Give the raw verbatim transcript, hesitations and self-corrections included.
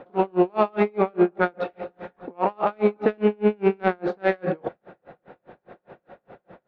الله والفتح ورأيت الناس